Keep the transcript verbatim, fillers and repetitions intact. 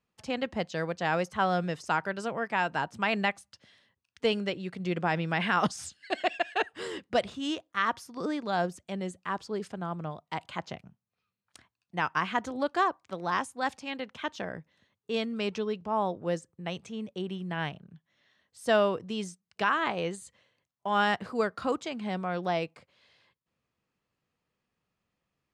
left-handed pitcher, which I always tell him, if soccer doesn't work out, that's my next thing that you can do to buy me my house. But he absolutely loves and is absolutely phenomenal at catching. Now, I had to look up the last left-handed catcher in Major League Ball was nineteen eighty-nine. So these guys on, who are coaching him are like,